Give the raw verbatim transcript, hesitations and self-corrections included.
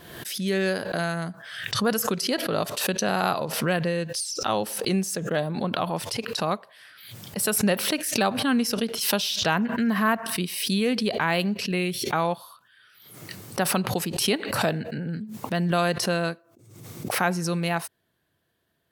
viel äh, drüber diskutiert wurde auf Twitter, auf Reddit, auf Instagram und auch auf TikTok, ist, dass Netflix, glaube ich, noch nicht so richtig verstanden hat, wie viel die eigentlich auch davon profitieren könnten, wenn Leute quasi so mehr